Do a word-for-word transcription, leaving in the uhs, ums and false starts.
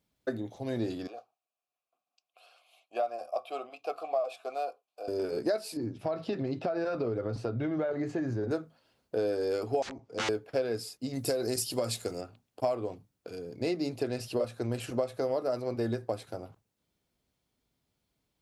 gibi konuyla ilgili. Yani atıyorum bir takım başkanı e, gerçi fark etmiyor. İtalya'da da öyle mesela. Dün bir belgesel izledim. E, Juan e, Perez, Inter'in eski başkanı. Pardon. E, neydi Inter'in eski başkanı? Meşhur başkanı vardı. Aynı zamanda devlet başkanı.